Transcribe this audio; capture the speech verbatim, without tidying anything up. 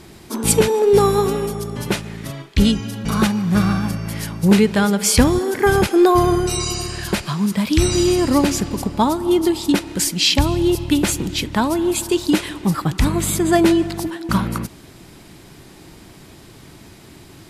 Темно, и она улетала все равно. А он дарил ей розы, покупал ей духи, посвящал ей песни, читал ей стихи. Он хватался за нитку, как